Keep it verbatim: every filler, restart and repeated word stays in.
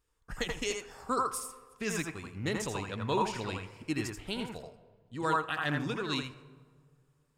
It hurts physically, mentally, emotionally. It is painful. You are, I'm literally